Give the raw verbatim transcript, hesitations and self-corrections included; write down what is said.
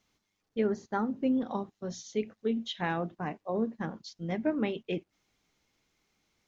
He was something of a sickly child by all accounts, never made it.